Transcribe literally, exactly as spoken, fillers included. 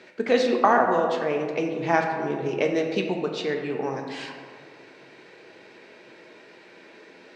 Because you are well trained and you have community, and then people would cheer you on.